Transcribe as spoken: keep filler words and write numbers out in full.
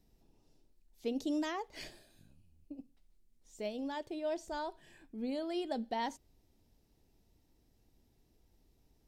thinking that, saying that to yourself, really the best